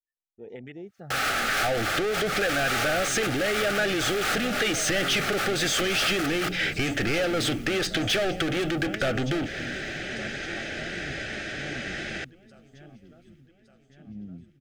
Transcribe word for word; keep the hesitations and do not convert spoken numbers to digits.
Ao todo, o plenário da Assembleia analisou trinta e sete proposições de lei, entre elas o texto de autoria do deputado do...